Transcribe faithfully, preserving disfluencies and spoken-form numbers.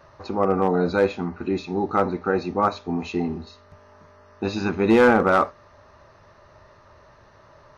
to run an organisation producing all kinds of crazy bicycle machines. This is a video about